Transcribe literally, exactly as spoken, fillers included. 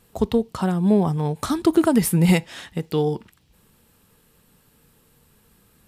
ことからも、あの、監督がですね、えっと、